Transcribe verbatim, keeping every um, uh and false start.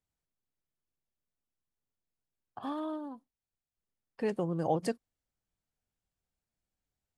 아, 그래도 오늘 어제,